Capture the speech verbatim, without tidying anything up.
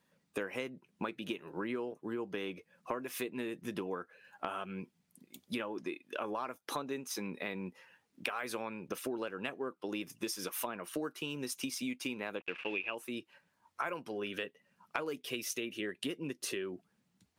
Their head might be getting real, real big, hard to fit in the, the door. Um, you know, the, a lot of pundits and, and guys on the four-letter network believe this is a Final Four team, this T C U team, now that they're fully healthy. I don't believe it. I like K-State here, getting the two.